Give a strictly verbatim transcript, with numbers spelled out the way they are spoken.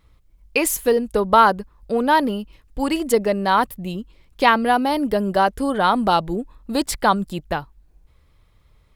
ਇਸ ਫ਼ਿਲਮ ਤੋਂ ਬਾਅਦ ਉਨ੍ਹਾਂ ਨੇ ਪੁਰੀ ਜਗਨਨਾਥ ਦੀ 'ਕੈਮਰਾਮੈਨ ਗੰਗਾਥੋ ਰਾਮਬਾਬੂ' ਵਿੱਚ ਕੰਮ ਕੀਤਾ।